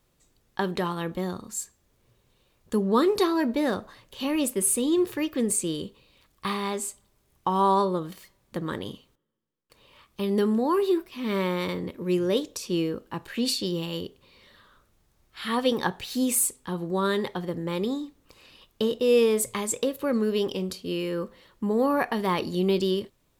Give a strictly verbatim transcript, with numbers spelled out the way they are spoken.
of dollar bills. The one dollar bill carries the same frequency as all of the money. And the more you can relate to, appreciate, having a piece of one of the many, it is as if we're moving into more of that unity